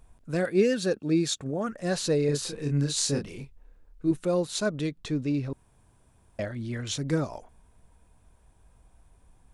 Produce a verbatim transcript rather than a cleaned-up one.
There is at least one essayist in this city who fell subject to the years ago.